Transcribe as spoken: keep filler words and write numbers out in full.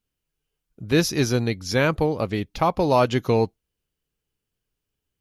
This is an example of a topological